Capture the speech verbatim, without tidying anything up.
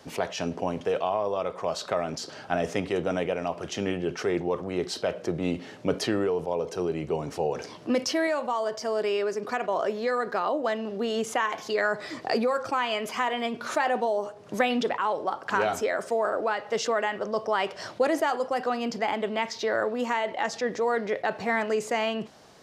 inflection point. There are a lot of cross currents, and I think you're going to get an opportunity to trade what we expect to be material volatility going forward. Material volatility, it was incredible. A year ago when we sat here, uh, your clients had an incredible range of outcomes yeah. here for what the short end would look like. What does that look like going into the end of next year? We had Esther George apparently saying